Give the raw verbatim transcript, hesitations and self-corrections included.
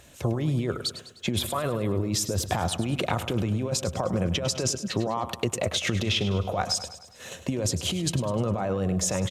three years. She was finally released this past week after the U S Department of Justice dropped its extradition request. The U S accused Meng of violating sanctions